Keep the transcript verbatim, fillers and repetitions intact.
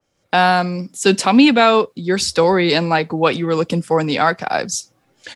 Um, so tell me about your story and like what you were looking for in the archives.